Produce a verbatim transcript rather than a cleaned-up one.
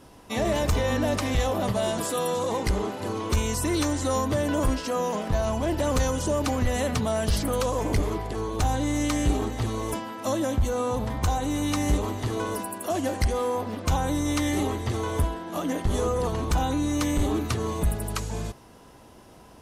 Isi yuzo menusho na wenda we uso muler masho. Ay, oh yo yo, ay, oh yo yo, ay, oh yo yo, ay.